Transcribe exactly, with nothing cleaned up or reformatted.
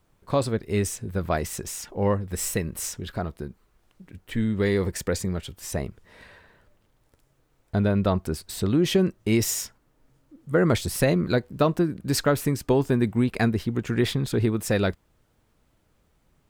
cause of it is the vices or the sins, which is kind of the two way of expressing much of the same. And then Dante's solution is very much the same. Like Dante describes things both in the Greek and the Hebrew tradition. So he would say like,